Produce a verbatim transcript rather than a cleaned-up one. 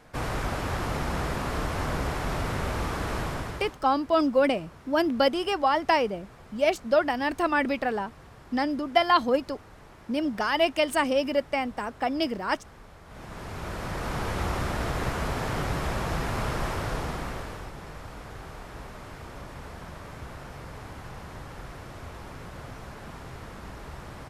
ಕಟ್ಟಿದ್ ಕಾಂಪೌಂಡ್ ಗೋಡೆ ಒಂದ್ ಬದಿಗೆ ವಾಲ್ತಾ ಇದೆ. ಎಷ್ಟ್ ದೊಡ್ಡ್ ಅನರ್ಥ ಮಾಡ್ಬಿಟ್ರಲ್ಲ! ನನ್ ದುಡ್ಡೆಲ್ಲ ಹೋಯ್ತು. ನಿಮ್ ಗಾರೆ ಕೆಲ್ಸ ಹೇಗಿರುತ್ತೆ ಅಂತ ಕಣ್ಣಿಗ್ ರಾಚ್